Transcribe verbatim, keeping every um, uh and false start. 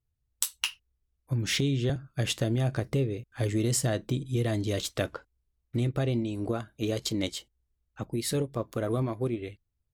Omushaija ashutami aha katebe ajwaire esaati y'erangi ya kitaka n'empare ndaingwa eya kinekye. Akwaitse orupapura rw'amahurire